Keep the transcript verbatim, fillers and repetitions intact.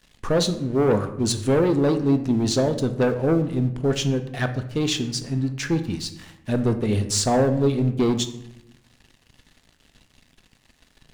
present war was very lately the result of their own importunate applications and entreaties, and that they had solemnly engaged